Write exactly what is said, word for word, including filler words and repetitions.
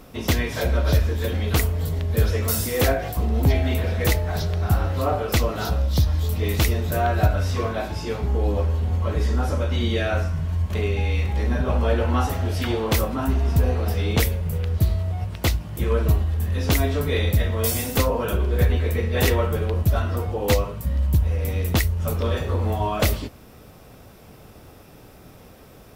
Definición exacta para este término, pero se considera como un implica a, a toda persona que sienta la pasión, la afición por coleccionar zapatillas, eh, tener los modelos más exclusivos, los más difíciles de conseguir. Y bueno, eso me ha hecho que el movimiento o la cultura étnica que ya llegó al Perú, tanto por eh, factores como el